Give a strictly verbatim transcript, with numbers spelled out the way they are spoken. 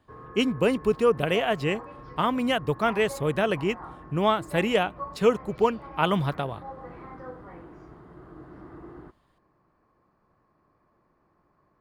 ᱤᱧ ᱵᱟᱹᱧ ᱯᱟᱹᱛᱭᱟᱹᱣ ᱫᱟᱲᱮᱭᱟᱜᱼᱟ ᱡᱮ ᱟᱢ ᱤᱧᱟᱹᱜ ᱫᱳᱠᱟᱱ ᱨᱮ ᱥᱚᱭᱫᱟ ᱞᱟᱹᱜᱤᱫ ᱱᱚᱶᱟ ᱥᱟᱹᱨᱤᱭᱟᱜ ᱪᱷᱟᱹᱲ ᱠᱩᱯᱚᱱ ᱟᱞᱚᱢ ᱦᱟᱛᱟᱣᱟ ᱾